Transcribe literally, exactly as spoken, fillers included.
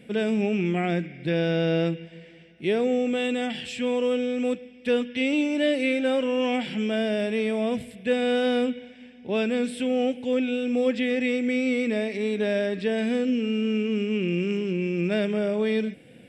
لهم عدا يوم نحشر المتقين إلى الرحمن وفدا ونسوق المجرمين إلى جهنم وردا